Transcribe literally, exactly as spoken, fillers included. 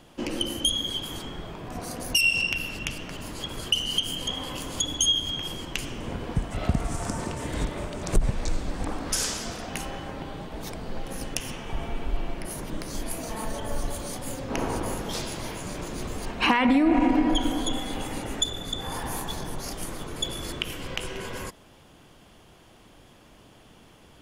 Had you?